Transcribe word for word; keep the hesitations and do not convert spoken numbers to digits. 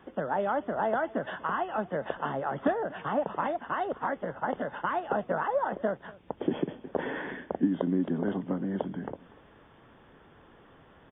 Arthur, I, Arthur, I, Arthur, I, Arthur, I, Arthur, I, I, I, Arthur, Arthur, I, Arthur, I, Arthur. He's an eager little bunny, isn't he?